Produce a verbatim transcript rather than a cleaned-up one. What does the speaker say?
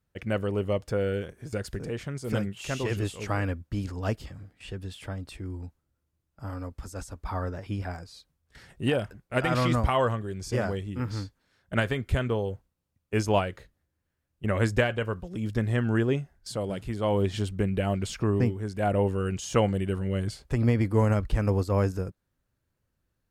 like never live up to his expectations. And then like Kendall's Shiv is over. trying to be like him. Shiv is trying to, I don't know, possess a power that he has. Yeah, I think I she's know. power hungry in the same yeah. way he mm-hmm. is. And I think Kendall is like, you know, his dad never believed in him really. So like he's always just been down to screw think, his dad over in so many different ways. I think maybe growing up, Kendall was always the